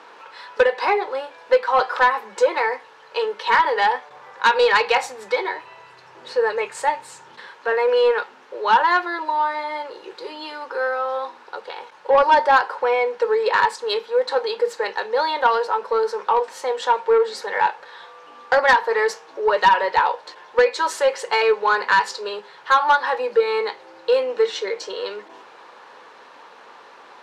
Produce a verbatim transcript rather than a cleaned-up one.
But apparently, they call it craft dinner in Canada. I mean, I guess it's dinner, so that makes sense. But I mean, whatever, Lauren, you do you, girl. Okay. Orla dot Quinn three asked me, if you were told that you could spend a million dollars on clothes from all the same shop, where would you spend it at? Urban Outfitters, without a doubt. Rachel six A one asked me, how long have you been in the cheer team?